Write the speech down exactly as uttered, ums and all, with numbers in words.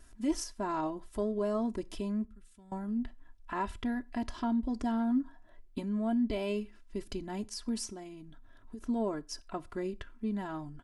This vow full well the king performed, after at Humble Down, in one day fifty knights were slain, with lords of great renown.